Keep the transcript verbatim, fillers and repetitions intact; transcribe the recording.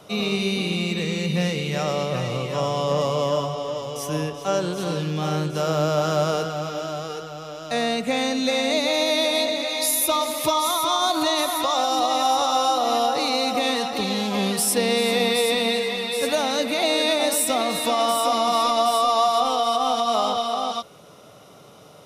है या गौस अल मदद अहले सफा ने पाई है तुमसे रगे सफा।